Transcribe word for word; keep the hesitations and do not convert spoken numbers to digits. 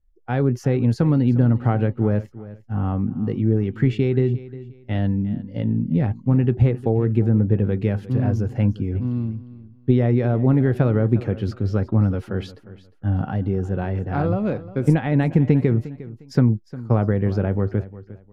I would say, you know, someone that you've done a project with um, that you really appreciated, and and yeah, wanted to pay it forward, give them a bit of a gift mm. as a thank you. Mm. But yeah, uh, one of your fellow rugby coaches was like one of the first uh, ideas that I had had. I love it. That's, you know, and I can think of some collaborators that I've worked with